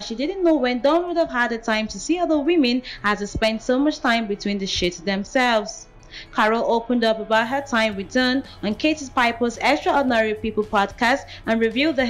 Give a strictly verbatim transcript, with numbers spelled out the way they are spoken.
she didn't know when Dawn would have had the time to see other women, as they spent so much time between the sheets themselves. Carol opened up about her time with Dawn on Katie Piper's Extraordinary People podcast and revealed that